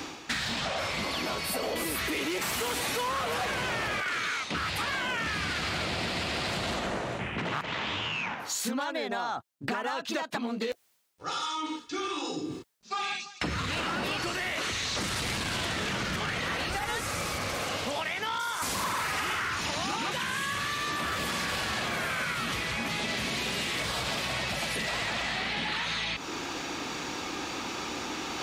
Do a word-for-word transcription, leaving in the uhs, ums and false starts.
スピリットストーム。すまねえな、ガラ空きだったもんで。ラウンドツー、ファイト。ここで俺の